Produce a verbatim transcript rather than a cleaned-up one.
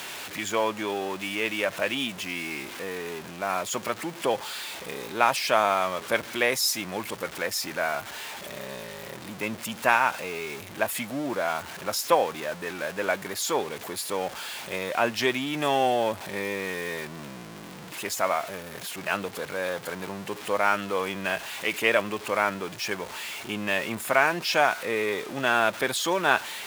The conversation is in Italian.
L'episodio di ieri a Parigi eh, la, soprattutto eh, lascia perplessi, molto perplessi la, eh, l'identità e la figura, la storia del, dell'aggressore, questo eh, algerino eh, che stava eh, studiando per eh, prendere un dottorando in, e eh, che era un dottorando, dicevo, in, in Francia, eh, una persona